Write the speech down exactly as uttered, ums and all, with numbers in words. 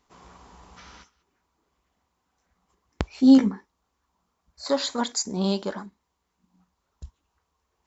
фильмы со шварценеггером